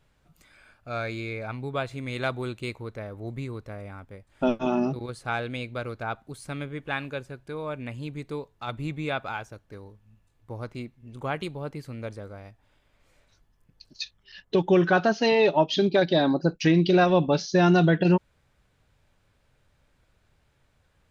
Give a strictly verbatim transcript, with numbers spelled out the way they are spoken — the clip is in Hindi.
ये अम्बुबाची मेला बोल के एक होता है, वो भी होता है यहाँ पे। हाँ। तो वो साल में एक बार होता है, आप उस समय भी प्लान कर सकते हो और नहीं भी तो अभी भी आप आ सकते हो। बहुत ही गुवाहाटी बहुत ही सुंदर जगह है। तो कोलकाता से ऑप्शन क्या क्या है, मतलब ट्रेन के अलावा बस से आना बेटर हो?